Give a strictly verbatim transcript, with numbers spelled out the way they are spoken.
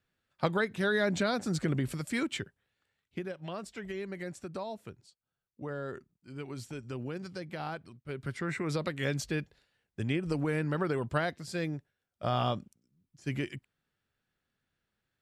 how great Kerryon Johnson's going to be for the future. He had that monster game against the Dolphins where it was the, the win that they got. Patricia was up against it. They needed the win. Remember, they were practicing uh, to get